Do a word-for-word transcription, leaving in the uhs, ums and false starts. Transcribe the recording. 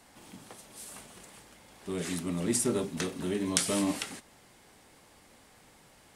To je izborna lista, da, da, da vidimo samo